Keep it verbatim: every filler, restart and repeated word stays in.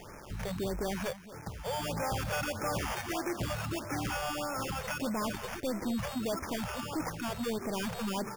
कर दिया गया है। इसके बाद उत्तर प्रदेश की वेबसाइट पर कुछ काबिल एतराज समाज